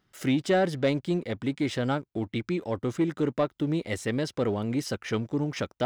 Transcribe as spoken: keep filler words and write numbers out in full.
Freecharge banking ऍप्लिकेशनाक OTP autofill करपाक तुमी SMS परवानगी सक्षम करूंक शकता?